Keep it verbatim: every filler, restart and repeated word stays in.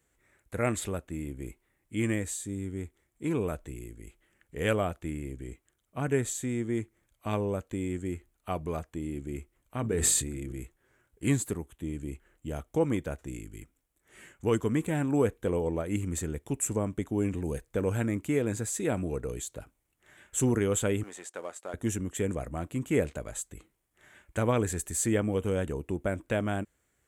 translatiivi, inessiivi, illatiivi, elatiivi, adessiivi, allatiivi, ablatiivi, abessiivi, instruktiivi ja komitatiivi. Voiko mikään luettelo olla ihmiselle kutsuvampi kuin luettelo hänen kielensä sijamuodoista? Suuri osa ihmisistä vastaa kysymykseen varmaankin kieltävästi. Tavallisesti sijamuotoja joutuu pänttäämään